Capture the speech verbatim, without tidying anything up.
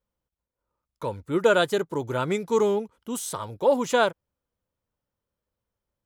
कंप्युटराचेर प्रोग्रामिंग करूंक तूं सामको हुशार.